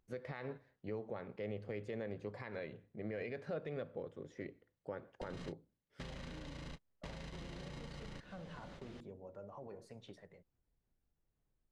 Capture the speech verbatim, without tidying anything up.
是看油管给你推荐的你就看而已，你没有一个特定的博主去关关注。就是看他推给我的，然后我有兴趣才点。